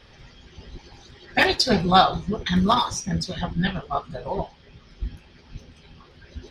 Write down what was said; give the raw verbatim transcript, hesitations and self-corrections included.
Better to have loved and lost than to have never loved at all.